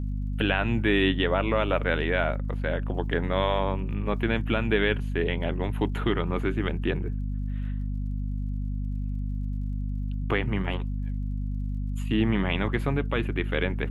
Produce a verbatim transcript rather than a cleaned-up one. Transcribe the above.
plan de llevarlo a la realidad. O sea, como que no, no tienen plan de verse en algún futuro. No sé si me entiendes. Pues me imagino, sí, me imagino que son de países diferentes.